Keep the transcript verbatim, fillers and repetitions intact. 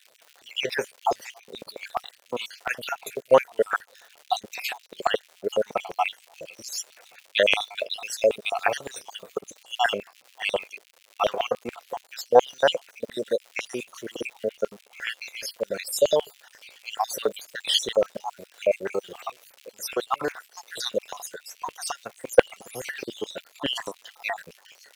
because obviously we find out to the point where um, they have to like learn about a lot of things. And um, so uh, I really like for the time, um, I want to be focused more on that, maybe a bit maybe create more than just for myself, and also just to share more than I really love. And so I'm going to focus on the process, focus on the things that I'm really good at, and